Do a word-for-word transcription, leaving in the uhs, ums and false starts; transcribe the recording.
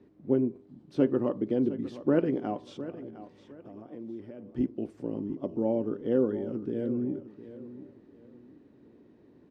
when Sacred Heart began to be spreading outside, uh, and we had people from a broader area, then